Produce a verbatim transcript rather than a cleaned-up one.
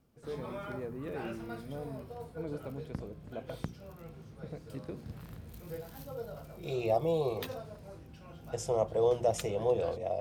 hacer en su día a día y no, no me gusta mucho eso de la paz. ¿Y tú? Y a mí es una pregunta así muy obvia.